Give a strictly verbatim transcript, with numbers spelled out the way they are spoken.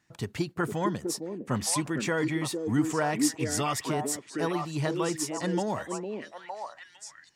to peak performance, from superchargers, roof racks, exhaust kits, L E D headlights, and more.